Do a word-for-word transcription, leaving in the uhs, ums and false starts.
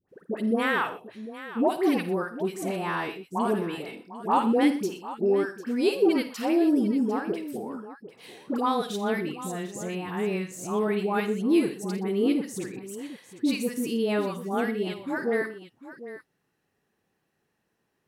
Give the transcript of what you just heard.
But now, what kind of work is A I automating, augmenting, or creating an entirely new market for? College Lardy says A I is already widely used in many industries. She's the C E O of Lardy and Partner.